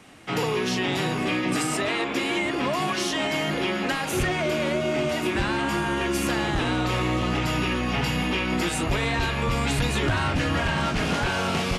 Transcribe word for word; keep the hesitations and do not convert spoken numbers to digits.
The way I move spins you round and round and round.